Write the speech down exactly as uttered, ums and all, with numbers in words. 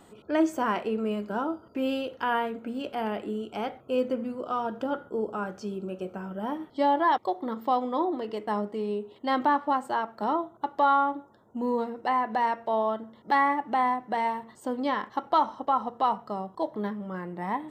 Lấy xài email go b i b l e at a w r dot org mấy cái tàu đó. Do đó cúc nằm phong nó mấy cái tàu thì nằm ba WhatsApp có upon mùa ba ba pon ba ba ba sau nhà hấp bò hấp bò hấp bò có cúc nàng màn đó.